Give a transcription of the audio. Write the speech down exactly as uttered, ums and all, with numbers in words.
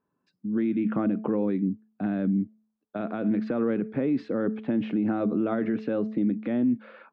really kind of growing um, at an accelerated pace, or potentially have a larger sales team again?